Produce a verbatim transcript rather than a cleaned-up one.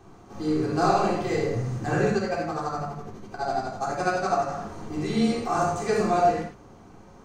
ಈ ವೃಂದಾವನಕ್ಕೆ ನಡೆದಿರ್ತಕ್ಕಂತಹ ಅರ್ಘ ಇಡೀ ಆಸ್ತಿಕ ಸಮಾಜಕ್ಕೆ